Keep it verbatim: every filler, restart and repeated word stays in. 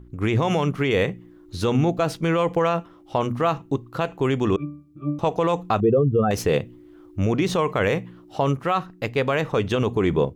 গৃহমন্ত্ৰীয়ে জম্মু কাশ্মীৰৰ পৰা সন্ত্ৰাস উৎখাত কৰিবলৈ লোকসকলক আবেদন জনাইছে। মোদী চৰকাৰে সন্ত্ৰাস একেবাৰে সহ্য নকৰিব।